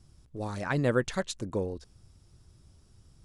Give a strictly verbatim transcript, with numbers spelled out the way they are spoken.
Why, I never touched the gold.